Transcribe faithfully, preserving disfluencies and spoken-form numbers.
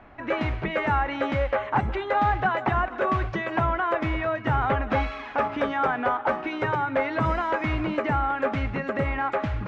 दी प्यारी है अखियां दा जादू चलाउणा भी ओ जानदी अखियां ना अखियां मिलाउणा भी नहीं जानदी दिल देना